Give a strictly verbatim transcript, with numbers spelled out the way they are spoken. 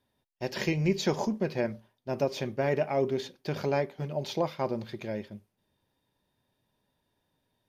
Het ging niet zo goed met hem nadat zijn beide ouders tegelijk hun ontslag hadden gekregen.